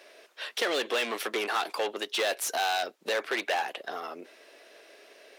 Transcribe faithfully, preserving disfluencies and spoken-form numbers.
can't really blame them for being hot and cold with the Jets. Uh, they're pretty bad. Um,